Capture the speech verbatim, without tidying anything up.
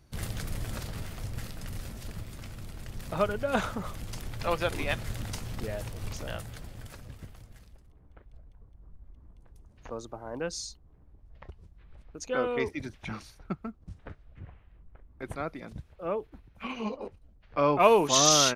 Oh no! no. Oh, is that the end? Yeah, I think so. Yeah. Those behind us. Let's go. Oh, Casey just jumped. It's not the end. Oh. Oh. Oh. Fun.